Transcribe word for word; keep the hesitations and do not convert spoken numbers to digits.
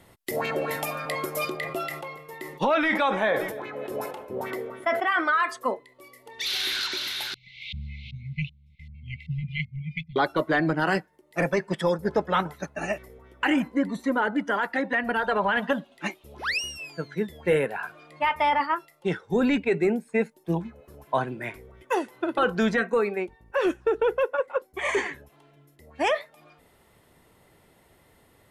होली कब है? सत्रह मार्च को। तलाक का प्लान बना रहा है? अरे भाई कुछ और भी तो प्लान हो सकता है। अरे इतने गुस्से में आदमी तलाक का ही प्लान बनाता भगवान अंकल। तो फिर तय रहा। क्या तय रहा? कि होली के दिन सिर्फ तुम और मैं और दूसरा कोई नहीं। फिर